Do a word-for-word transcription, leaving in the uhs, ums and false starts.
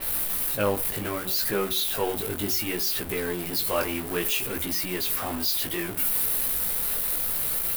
Elpenor's ghost told Odysseus to bury his body, which Odysseus promised to do.